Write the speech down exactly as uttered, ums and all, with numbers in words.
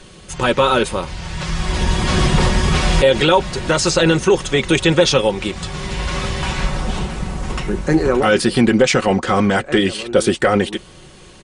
Piper Alpha. Er glaubt, dass es einen Fluchtweg durch den Wäscheraum gibt. Als ich in den Wäscheraum kam, merkte ich, dass ich gar nicht